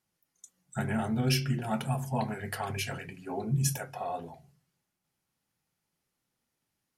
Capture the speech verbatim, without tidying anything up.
Eine andere Spielart afroamerikanischer Religionen ist der Palo.